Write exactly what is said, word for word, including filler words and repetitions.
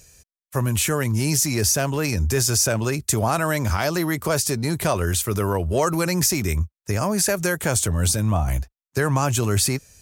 From ensuring easy assembly and disassembly to honoring highly requested new colors for their award-winning seating, they always have their customers in mind. Their modular seat